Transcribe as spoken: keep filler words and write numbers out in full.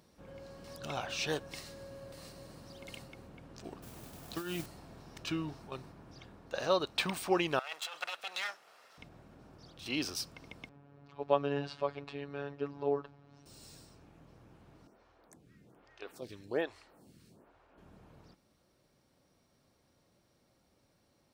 Ah, shit. Four, three, two, one. The hell, the two forty-nine jumping up in here? Jesus. Hope I'm in his fucking team, man. Good lord. Get a fucking win.